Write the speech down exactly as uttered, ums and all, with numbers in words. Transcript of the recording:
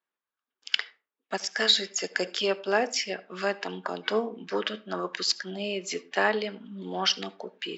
Подскажите, какие платья в этом году будут на выпускные детали можно купить?